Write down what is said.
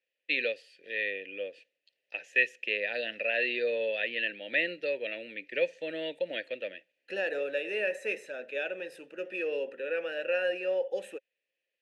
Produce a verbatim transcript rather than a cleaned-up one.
Sí, los, eh, los haces que hagan radio ahí en el momento, con algún micrófono. ¿Cómo es? Contame. Claro, la idea es esa, que armen su propio programa de radio o su